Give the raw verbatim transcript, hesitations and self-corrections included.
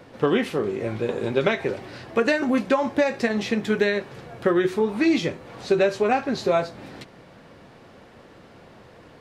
periphery in the, in the macula. But then we don't pay attention to the peripheral vision. So that's what happens to us.